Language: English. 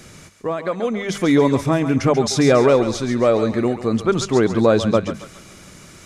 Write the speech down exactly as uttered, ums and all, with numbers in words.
Right, got more news for you on the famed and troubled C R L, the City Rail link in Auckland. It's been a story of delays and budget